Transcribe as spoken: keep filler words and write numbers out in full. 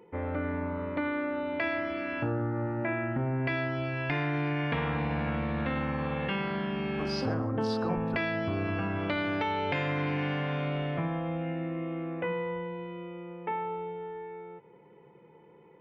The Sound Sculptor.